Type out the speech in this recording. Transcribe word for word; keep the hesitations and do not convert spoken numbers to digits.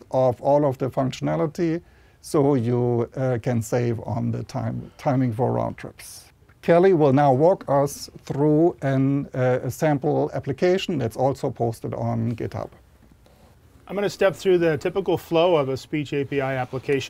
off all of the functionality so you uh, can save on the time, timing for round trips. Kelly will now walk us through an, uh, a sample application that's also posted on GitHub. I'm going to step through the typical flow of a speech A P I application.